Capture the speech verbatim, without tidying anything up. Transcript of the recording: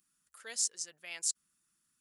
Chris is advanced